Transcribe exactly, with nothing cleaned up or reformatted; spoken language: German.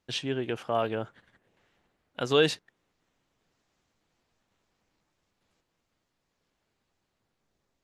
Eine schwierige Frage. Also ich,